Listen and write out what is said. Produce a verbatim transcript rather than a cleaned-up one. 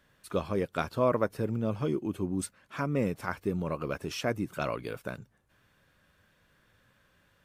ایستگاه‌های قطار و ترمینال‌های اتوبوس همه تحت مراقبت شدید قرار گرفتند.